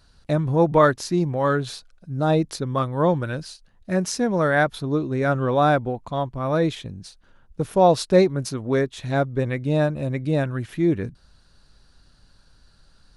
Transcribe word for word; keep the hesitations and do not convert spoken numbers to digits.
M. Hobart Seymour's Nights Among Romanists, and similar absolutely unreliable compilations, the false statements of which have been again and again refuted.